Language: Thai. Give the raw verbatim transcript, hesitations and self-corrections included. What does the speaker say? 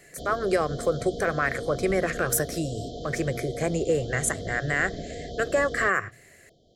ต้องยอมทนทุกข์ทรมานกับคนที่ไม่รักเราสักทีบางทีมันคือแค่นี้เองนะสายน้ำนะน้องแก้วค่ะ